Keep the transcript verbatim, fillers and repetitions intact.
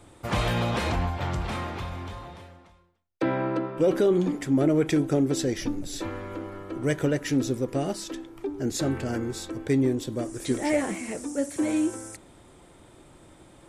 Welcome to Manawatu Conversations, recollections of the past and sometimes opinions about the future. Today I have with me